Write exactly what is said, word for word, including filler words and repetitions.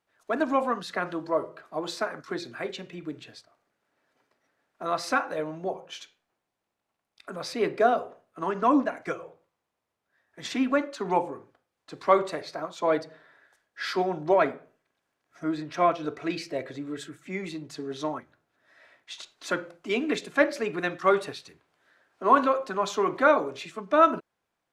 When the Rotherham scandal broke, I was sat in prison, H M P Winchester. And I sat there and watched. And I see a girl, and I know that girl. And she went to Rotherham to protest outside Sean Wright, who was in charge of the police there because he was refusing to resign. So the English Defence League were then protesting. And I looked and I saw a girl, and she's from Birmingham.